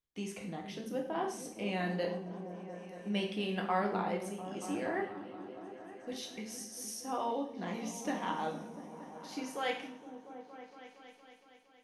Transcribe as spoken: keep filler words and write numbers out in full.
these connections with us and making our lives easier, which is so nice to have. She's like